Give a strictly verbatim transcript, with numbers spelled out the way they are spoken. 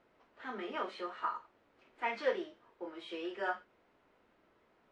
它没有修好。在这里，我们学一个